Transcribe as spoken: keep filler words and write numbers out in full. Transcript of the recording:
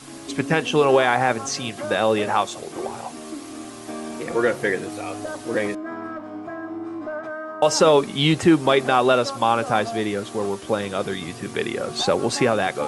There's potential in a way I haven't seen from the Elliott household in a while. Yeah, we're going to figure this out. We're going to. Also, YouTube might not let us monetize videos where we're playing other YouTube videos, so we'll see how that goes.